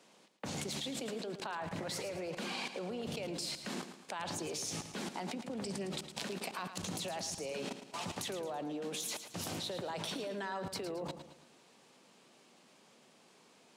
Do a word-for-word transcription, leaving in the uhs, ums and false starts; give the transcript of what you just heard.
This pretty little park was every weekend parties, and people didn't pick up the trash they threw unused. So like here now too,